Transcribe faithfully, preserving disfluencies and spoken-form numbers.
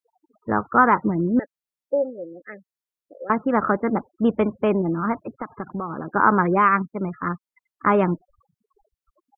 แล้วก็แบบเหมือนแบบกุ้งอย่างนี้อ่ะแต่ว่าที่แบบเขาจะแบบบีบเป็นๆเนาะให้จับจากบ่อแล้วก็เอามาย่างใช่ไหมคะอ่ะอย่าง